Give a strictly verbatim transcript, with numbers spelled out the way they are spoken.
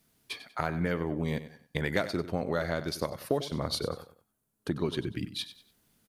I never went, and it got to the point where I had to start forcing myself to go to the beach.